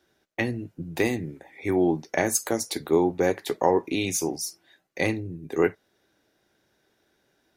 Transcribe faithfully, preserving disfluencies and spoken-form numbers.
And then he would ask us to go back to our easels and repeat.